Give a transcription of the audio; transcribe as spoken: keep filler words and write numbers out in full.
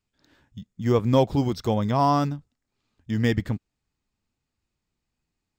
You have no clue what's going on. You may be completely